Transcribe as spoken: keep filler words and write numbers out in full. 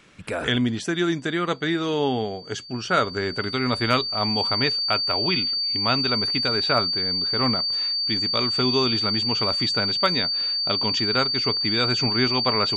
El Ministerio de Interior ha pedido expulsar de territorio nacional a Mohamed Atawil, imán de la mezquita de Salt, en Gerona, principal feudo del islamismo salafista en España, al considerar que su actividad es un riesgo para la seguridad